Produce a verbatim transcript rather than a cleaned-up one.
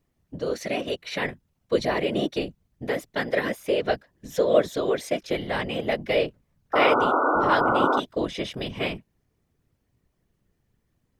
दूसरे ही क्षण पुजारिनी के दस पंद्रह सेवक जोर जोर से चिल्लाने लग गए, कैदी भागने की कोशिश में हैं।